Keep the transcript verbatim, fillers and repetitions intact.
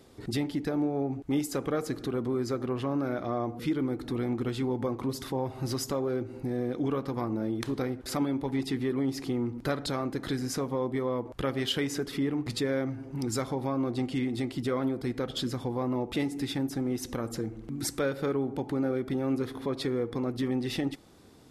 Dzięki temu miejsca pracy, które były zagrożone, a firmy, którym groziło bankructwo, zostały uratowane. I tutaj w samym powiecie wieluńskim tarcza antykryzysowa objęła prawie sześćset firm, gdzie zachowano, dzięki, dzięki działaniu tej tarczy zachowano pięć tysięcy miejsc pracy. Z P F R u popłynęły pieniądze w kwocie ponad dziewięćdziesiąt